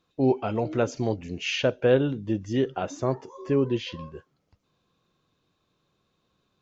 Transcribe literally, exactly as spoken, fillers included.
au à l'emplacement d'une chapelle dédiée à sainte Théodechilde.